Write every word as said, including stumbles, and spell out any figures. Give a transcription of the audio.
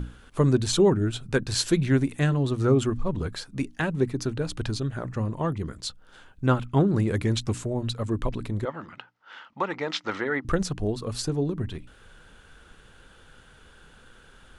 From the disorders that disfigure the annals of those republics, the advocates of despotism have drawn arguments, not only against the forms of republican government, but against the very principles of civil liberty.